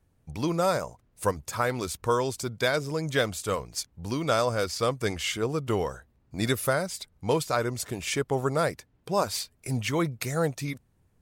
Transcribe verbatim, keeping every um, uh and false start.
Blue Nile. From timeless pearls to dazzling gemstones, Blue Nile has something she'll adore. Need it fast? Most items can ship overnight. Plus, enjoy guaranteed